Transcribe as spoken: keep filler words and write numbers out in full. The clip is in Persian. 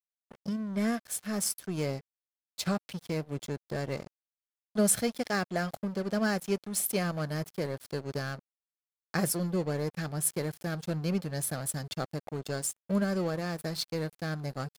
این نقص هست توی چاپی که وجود داره. نسخه که قبلا خونده بودم و از یه دوستی امانت گرفته بودم، از اون دوباره تماس گرفتم چون نمیدونستم اصلا چاپ کجاست. اون دوباره ازش گرفتم، نگاه